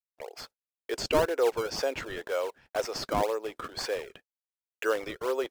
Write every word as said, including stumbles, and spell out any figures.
It started over a century ago as a scholarly crusade. During the early